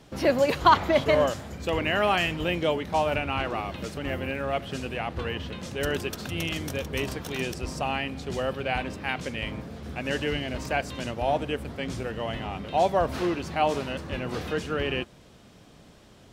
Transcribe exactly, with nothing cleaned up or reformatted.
Relatively often. Sure. So in airline lingo, we call that an I R O P. That's when you have an interruption to the operations. There is a team that basically is assigned to wherever that is happening, and they're doing an assessment of all the different things that are going on. All of our food is held in a, in a refrigerated